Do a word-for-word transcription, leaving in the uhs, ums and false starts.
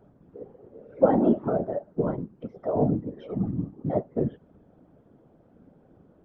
Funny how that one is the only chimney that